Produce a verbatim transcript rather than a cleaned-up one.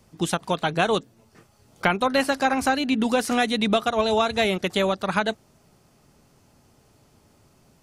pusat kota Garut. Kantor Desa Karangsari diduga sengaja dibakar oleh warga yang kecewa terhadap